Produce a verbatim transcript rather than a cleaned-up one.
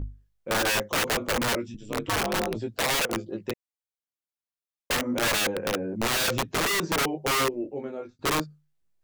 eh, colocato resultados e tal, ele tem é, é, maior de treze ou, ou, ou menor de treze.